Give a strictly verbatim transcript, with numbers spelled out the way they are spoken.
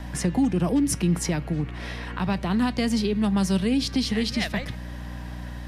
sehr gut oder uns ging es ja gut. Aber dann hat der sich eben nochmal so richtig, richtig verknallt.